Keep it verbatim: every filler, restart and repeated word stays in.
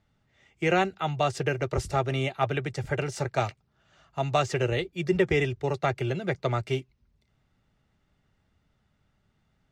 Iran അംബാസിഡറുടെ പ്രസ്താവനയെ അപലപിച്ച federal സർക്കാർ അംബാസിഡറെ ഇതിന്റെ പേരിൽ പുറത്താക്കില്ലെന്ന് വ്യക്തമാക്കി.